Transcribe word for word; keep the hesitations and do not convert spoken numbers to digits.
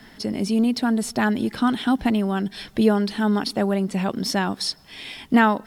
is you need to understand that you can't help anyone beyond how much they're willing to help themselves. Now,